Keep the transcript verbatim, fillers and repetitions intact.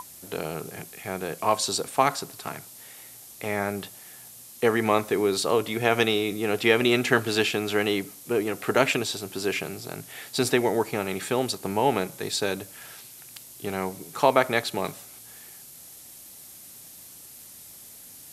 uh, had uh, offices at Fox at the time, and every month it was, oh, do you have any, you know, do you have any intern positions or any, you know, production assistant positions? And since they weren't working on any films at the moment, they said, you know, call back next month.